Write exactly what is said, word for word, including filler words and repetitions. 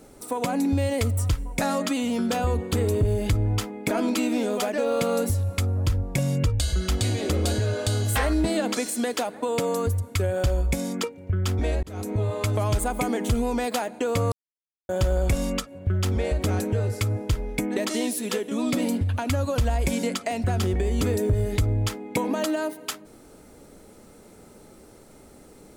For one minute, I'll be in bed, okay. Come give me overdose. Give me overdose. Send me your pics, make a post, girl. Make a post. Bounce off from me true, make a dose, girl. Make a dose. The things you they do me, I no go lie, it they enter me, baby. Oh my love.